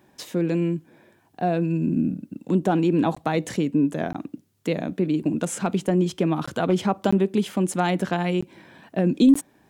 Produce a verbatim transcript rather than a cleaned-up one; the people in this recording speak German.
füllen ähm, und dann eben auch beitreten der, der Bewegung. Das habe ich dann nicht gemacht. Aber ich habe dann wirklich von zwei, drei ähm, Ins-